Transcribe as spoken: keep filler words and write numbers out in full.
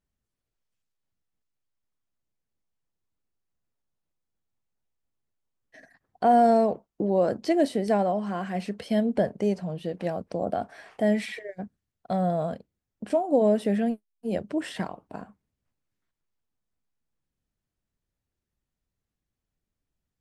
呃，我这个学校的话还是偏本地同学比较多的，但是，嗯、中国学生也不少吧。